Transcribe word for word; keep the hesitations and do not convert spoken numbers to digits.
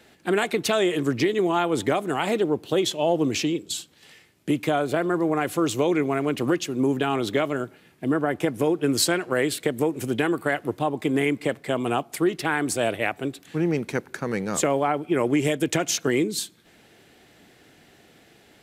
I mean, I can tell you in Virginia when I was governor, I had to replace all the machines because I remember when I first voted, when I went to Richmond, moved down as governor, I remember I kept voting in the Senate race, kept voting for the Democrat, Republican name kept coming up. Three times that happened. What do you mean kept coming up? So, I, you know, we had the touch screens.